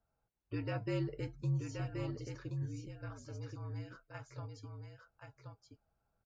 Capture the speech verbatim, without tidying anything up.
Le label est initialement distribué par sa maison mère Atlantic.